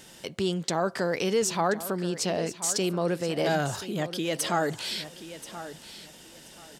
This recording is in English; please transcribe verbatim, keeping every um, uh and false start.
being darker, it is hard for me to stay motivated. Oh, yucky. It's hard. Yucky. It's hard.